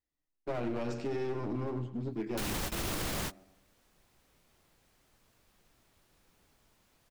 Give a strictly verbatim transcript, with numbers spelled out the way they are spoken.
Claro, igual es que uno no se puede quedar.